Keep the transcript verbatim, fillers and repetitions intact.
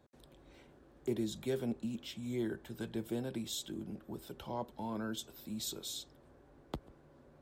It is given each year to the divinity student with the top honors thesis.